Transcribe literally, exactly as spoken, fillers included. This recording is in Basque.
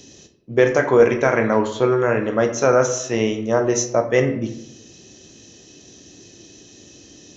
Bertako herritarren auzolanaren emaitza da seinaleztapen digitala.